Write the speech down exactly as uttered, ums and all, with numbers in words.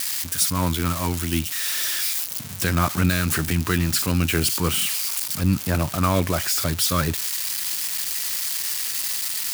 The Samoans are going to overly, they're not renowned for being brilliant scrummagers, but, you know, an All Blacks type side.